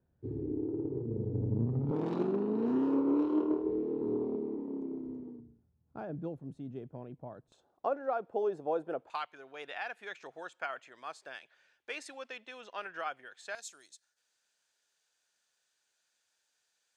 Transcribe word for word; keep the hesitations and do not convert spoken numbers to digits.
Hi, I'm Bill from C J Pony Parts. Underdrive pulleys have always been a popular way to add a few extra horsepower to your Mustang. Basically what they do is underdrive your accessories.